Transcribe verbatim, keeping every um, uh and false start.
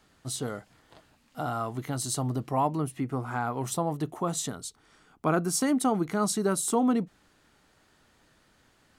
answer. Uh, we can see some of the problems people have or some of the questions. But at the same time, we can see that so many